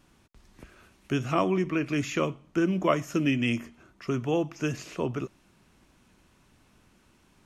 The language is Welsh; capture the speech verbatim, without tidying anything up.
Bydd hawl i bleidleisio bum gwaith yn unig trwy bob ddull o bil...